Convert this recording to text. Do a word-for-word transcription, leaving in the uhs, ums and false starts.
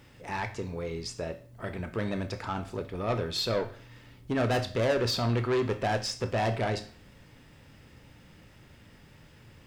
act in ways that are going to bring them into conflict with others. So, you know, that's Bear to some degree, but that's the bad guys.